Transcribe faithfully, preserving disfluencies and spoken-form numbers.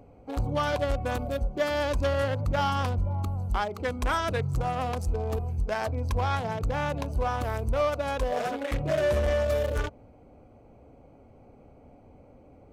is wider than the desert, God. I cannot exhaust it. That is why I, that is why I know that every day